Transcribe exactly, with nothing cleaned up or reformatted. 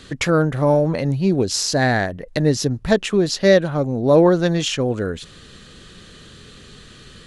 returned home, and he was sad, and his impetuous head hung lower than his shoulders.